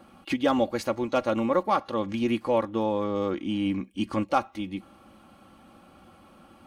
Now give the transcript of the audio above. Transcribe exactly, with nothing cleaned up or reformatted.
chiudiamo questa puntata numero quattro. Vi ricordo uh, i, i contatti di